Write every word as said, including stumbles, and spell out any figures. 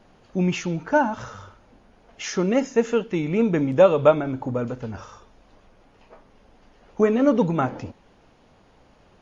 ומשום כך שונה ספר תהילים במידה רבה מהמקובל בתנ"ך. הוא איננו דוגמטי.